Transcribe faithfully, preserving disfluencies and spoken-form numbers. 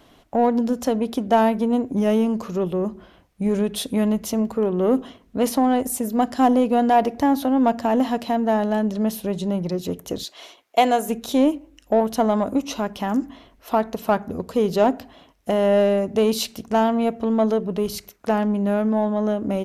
Orada da tabii ki derginin yayın kurulu, yürüt, yönetim kurulu ve sonra siz makaleyi gönderdikten sonra makale hakem değerlendirme sürecine girecektir. En az iki, ortalama üç hakem farklı farklı okuyacak. Ee, değişiklikler mi yapılmalı, bu değişiklikler minör mü olmalı,